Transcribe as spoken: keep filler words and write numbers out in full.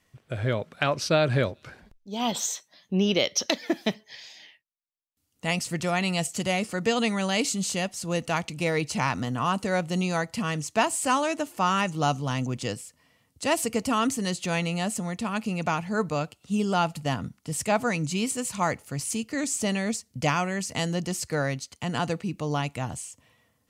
The help, outside help. Yes, need it. Thanks for joining us today for Building Relationships with Doctor Gary Chapman, author of the New York Times bestseller, The Five Love Languages. Jessica Thompson is joining us, and we're talking about her book, He Loved Them, Discovering Jesus' Heart for Seekers, Sinners, Doubters, and the Discouraged, and Other People Like Us.